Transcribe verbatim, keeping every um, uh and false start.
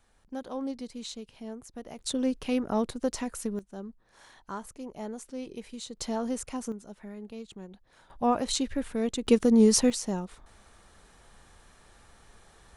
Not only did he shake hands, but actually came out to the taxi with them, asking earnestly if he should tell his cousins of her engagement, or if she preferred to give the news herself.